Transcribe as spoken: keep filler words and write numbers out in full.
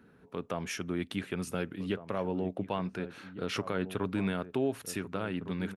там щодо яких, я не знаю, як правило, окупанти шукають родини атовців, да, і до них